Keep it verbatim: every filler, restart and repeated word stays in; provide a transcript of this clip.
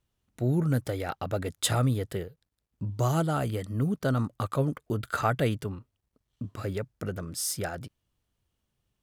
पूर्णतया अवगच्छामि यत् बालाय नूतनं अकौण्ट् उद्घाटयितुं भयप्रदं स्यादिति।